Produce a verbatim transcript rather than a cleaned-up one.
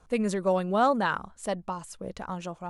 Things are going well now, said Bossuet to Enjolras.